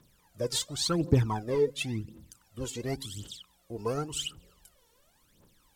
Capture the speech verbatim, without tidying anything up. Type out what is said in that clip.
da discussão permanente dos direitos humanos,